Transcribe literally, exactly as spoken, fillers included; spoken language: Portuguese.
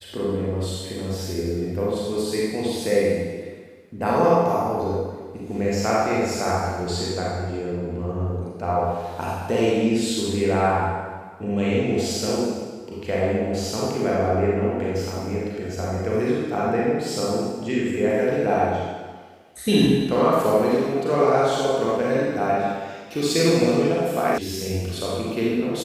problemas financeiros. Então, se você consegue dar uma pausa e começar a pensar que você está com dinheiro no banco e tal, até isso virar uma emoção, porque é a emoção que vai valer, não o pensamento. O pensamento é o resultado da emoção de ver a realidade. Sim. Então, é uma forma de controlar a sua própria realidade, que o ser humano já faz sempre, só que ele não